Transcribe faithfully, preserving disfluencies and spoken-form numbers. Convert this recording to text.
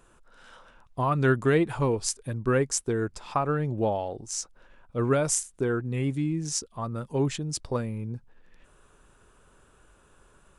on their great host and breaks their tottering walls, arrests their navies on the ocean's plain,